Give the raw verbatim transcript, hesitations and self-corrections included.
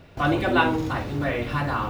ตอนนี้กำลังไต่ขึ้นไปห้าดาว